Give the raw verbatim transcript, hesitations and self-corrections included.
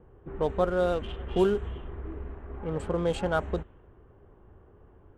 proper full information आपको